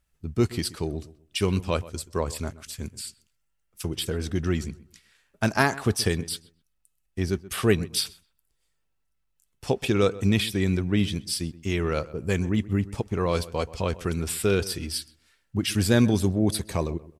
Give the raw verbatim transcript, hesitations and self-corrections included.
The book is called John Piper's Brighton Aquatints, for which there is a good reason. An aquatint is a print popular initially in the Regency era, but then re- repopularised by Piper in the thirties, which resembles a watercolour